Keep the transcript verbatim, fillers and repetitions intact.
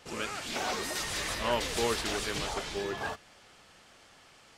Oh, of course he would hit my support.